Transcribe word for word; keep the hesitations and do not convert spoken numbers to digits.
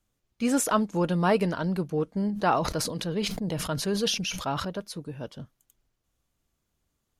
Dieses Amt wurde Meigen angeboten, da auch das Unterrichten der französischen Sprache dazugehörte.